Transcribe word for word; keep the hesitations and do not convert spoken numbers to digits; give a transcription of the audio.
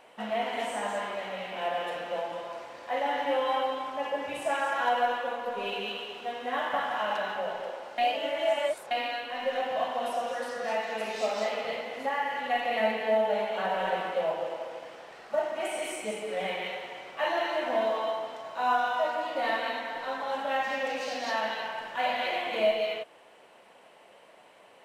Ayan, kasama niya ngayong araw ito. Alam niyo, nag-umpisa ang araw ko today ng napaka-araw ko. Nandun po ako sa first graduation na inagalan ko ngayong araw ito. But this is different. Alam niyo mo, uh, kanina, ang mga graduation na I ended,